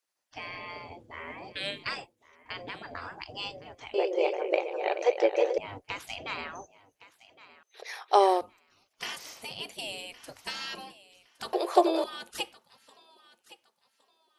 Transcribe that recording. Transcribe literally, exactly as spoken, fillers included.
Cà đấy. Ừ. Ê, à, nếu mà nói bạn nghe nhiều thể loại nhạc mà bạn thích chơi cái ca sĩ nào? Ờ, ca sĩ thì thực ra tôi cũng không thích